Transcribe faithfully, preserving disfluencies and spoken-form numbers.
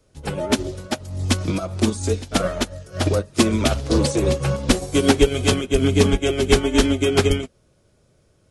My pussy, uh, what in my pussy? Gimme, gimme, gimme, gimme, gimme, gimme, gimme, gimme, gimme, gimme.